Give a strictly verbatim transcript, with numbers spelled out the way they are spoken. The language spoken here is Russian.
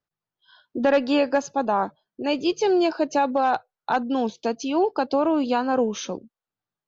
Дорогие господа, найдите мне хотя бы одну статью, которую я нарушил.